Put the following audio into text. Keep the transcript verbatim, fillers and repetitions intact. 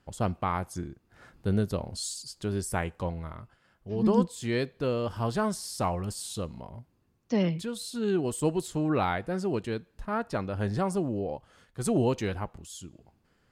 算八字的那种就是塞宫啊，我都觉得好像少了什么。对，就是我说不出来，但是我觉得他讲的很像是我，可是我又觉得他不是我。